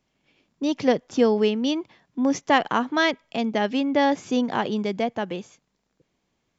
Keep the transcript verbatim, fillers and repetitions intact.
Nicolette Teo Wei Min Mustaq Ahmad and Davinder Singh are in the database